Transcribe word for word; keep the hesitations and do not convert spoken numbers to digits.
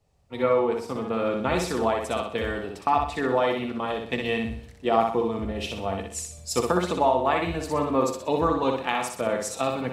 I'm going to go with some of the nicer lights out there, the top tier lighting, in my opinion, the aqua illumination lights. So first of all, lighting is one of the most overlooked aspects of an